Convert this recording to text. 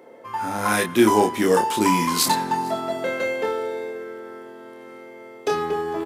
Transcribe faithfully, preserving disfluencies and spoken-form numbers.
I do hope you are pleased.